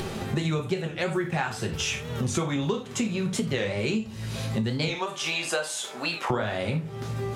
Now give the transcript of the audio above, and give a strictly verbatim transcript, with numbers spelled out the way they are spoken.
that you have given every passage. And so we look to you today. In the name of Jesus, we pray.